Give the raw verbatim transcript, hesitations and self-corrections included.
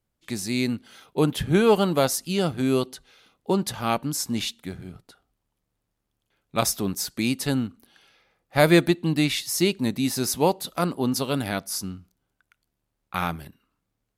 gesehen und hören, was ihr hört, und haben's nicht gehört. Lasst uns beten. Herr, wir bitten dich, segne dieses Wort an unseren Herzen. Amen.